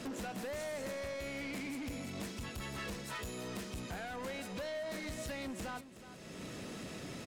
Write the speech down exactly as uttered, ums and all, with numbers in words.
a day. Every day seems a